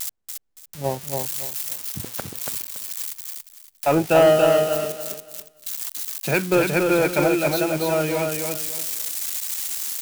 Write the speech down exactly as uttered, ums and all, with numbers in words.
اه اه اه طب انت تحب تحب كمال الاجسام اللي هو يقعد